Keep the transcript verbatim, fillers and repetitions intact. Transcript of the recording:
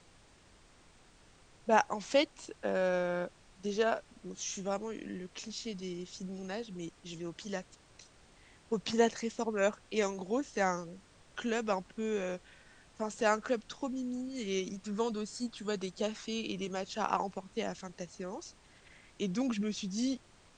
Bah, en fait, heu, déjà, bon, je suis vraiment le cliché des filles de mon âge, mais je vais au Pilates, au Pilates Réformeur et en gros, c'est un club un peu, heu, enfin, c'est un club trop mimi et ils te vendent aussi, tu vois, des cafés et des matchas à emporter à la fin de ta séance et donc je me suis dit